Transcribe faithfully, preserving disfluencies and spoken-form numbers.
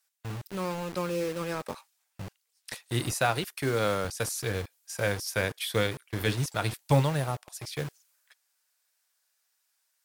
dans, dans, les, dans les rapports. Et, et ça arrive que euh, ça, ça, ça, tu sois, le vaginisme arrive pendant les rapports sexuels?